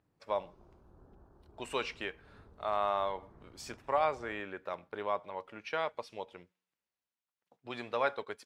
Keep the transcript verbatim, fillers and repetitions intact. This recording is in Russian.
вам кусочки а, сид-фразы или там приватного ключа. Посмотрим. Будем давать только